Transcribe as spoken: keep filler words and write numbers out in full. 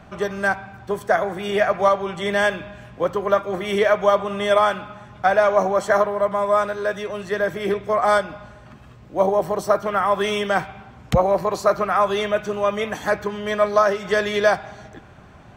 الجنة تفتح فيه أبواب الجنان وتغلق فيه أبواب النيران، ألا وهو شهر رمضان الذي أنزل فيه القرآن، وهو فرصة عظيمة وهو فرصة عظيمة ومنحة من الله جليلة